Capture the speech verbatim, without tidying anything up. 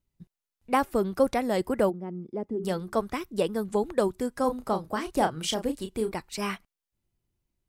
Đa phần câu trả lời của đầu ngành là thừa nhận công tác giải ngân vốn đầu tư công còn quá chậm so với chỉ tiêu đặt ra.